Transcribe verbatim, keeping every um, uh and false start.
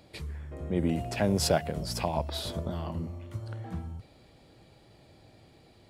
maybe ten seconds tops. Um,